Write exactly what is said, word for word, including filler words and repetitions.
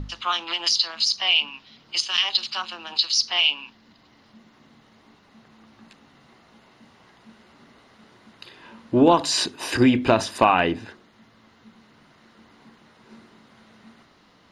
The Prime Minister of Spain is the head of government of Spain. What's three plus five?